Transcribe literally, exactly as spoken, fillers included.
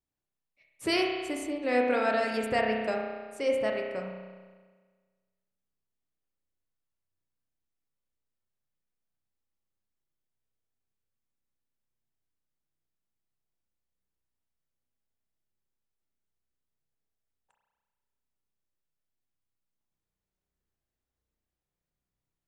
Sí, sí, sí, lo he probado y está rico. Sí, está rico.